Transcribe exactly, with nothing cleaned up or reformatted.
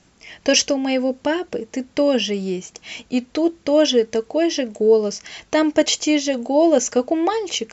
То, что у моего папы, ты тоже есть. И тут тоже такой же голос. Там почти же голос, как у мальчика.